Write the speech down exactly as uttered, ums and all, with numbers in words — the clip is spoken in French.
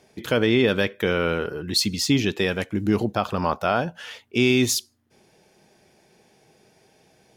J'ai travaillé avec euh, le C B C, j'étais avec le bureau parlementaire et